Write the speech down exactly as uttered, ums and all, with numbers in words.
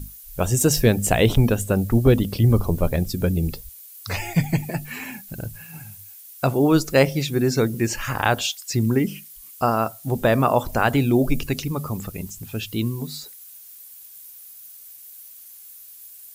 Was ist das für ein Zeichen, dass dann Dubai die Klimakonferenz übernimmt? Auf Oberösterreichisch würde ich sagen, das hatscht ziemlich, äh, wobei man auch da die Logik der Klimakonferenzen verstehen muss.